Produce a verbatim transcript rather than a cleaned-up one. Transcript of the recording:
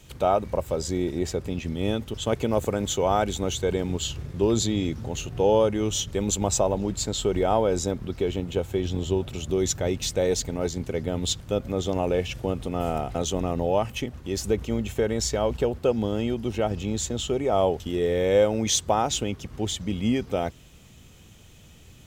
para fazer esse atendimento. Só aqui no Alfrânio Soares nós teremos doze consultórios, temos uma sala multissensorial, exemplo do que a gente já fez nos outros dois C A I C T E S que nós entregamos tanto na Zona Leste quanto na, na Zona Norte. E esse daqui é um diferencial que é o tamanho do jardim sensorial, que é um espaço em que possibilita